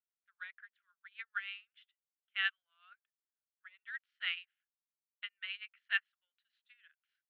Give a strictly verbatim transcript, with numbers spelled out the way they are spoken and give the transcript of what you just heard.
The records were rearranged, cataloged, rendered safe, and made accessible to students.